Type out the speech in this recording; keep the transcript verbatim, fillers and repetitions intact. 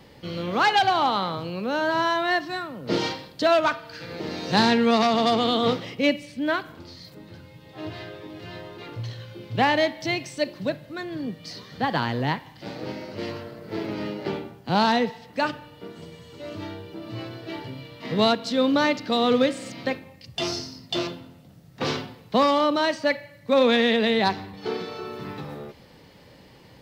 Right along, but I'm a to rock and roll. It's not that it takes equipment that I lack. I've got what you might call respect for my sacroiliac.